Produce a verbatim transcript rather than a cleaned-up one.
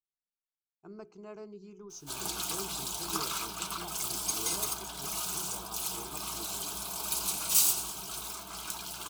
Am wakken ara n-yili uselway n kra n temsal yerfan takmaṛt n tdurar, akken tezwir ɣef tewlaft n ugama.